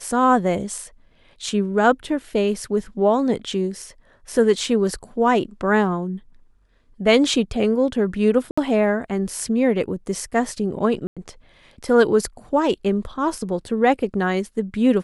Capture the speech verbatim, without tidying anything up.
saw this, she rubbed her face with walnut juice so that she was quite brown. Then she tangled her beautiful hair and smeared it with disgusting ointment, till it was quite impossible to recognize the beautiful